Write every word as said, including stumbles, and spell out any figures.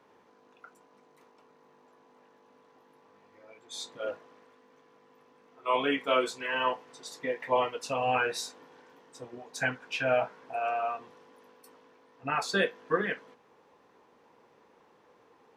Just, uh, and I'll leave those now just to get acclimatised to water temperature, um, and that's it. Brilliant.